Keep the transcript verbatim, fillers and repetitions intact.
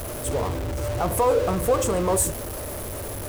Swamp. Unfortunately, most